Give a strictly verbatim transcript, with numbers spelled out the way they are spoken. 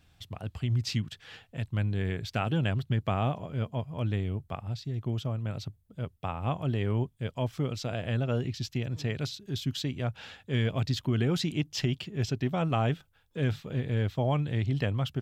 meget primitivt, at man øh, startede jo nærmest med bare at, at, at lave, bare siger jeg i gåseøjne, men altså øh, bare at lave øh, opførelser af allerede eksisterende teatersucceser, øh, og de skulle jo laves i et take, så det var live øh, øh, foran øh, hele Danmarks